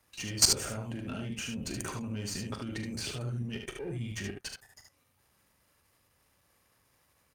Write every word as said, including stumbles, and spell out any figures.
Jews are found in ancient economies including Ptolemaic Egypt.